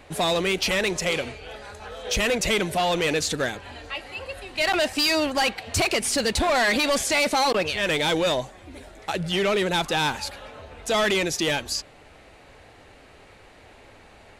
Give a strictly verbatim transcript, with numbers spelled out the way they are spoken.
Follow me, Channing Tatum. Channing Tatum followed me on Instagram. I think if you get him a few like tickets to the tour, he will stay following you. Channing, I will. Uh, you don't even have to ask. It's already in his D Ms.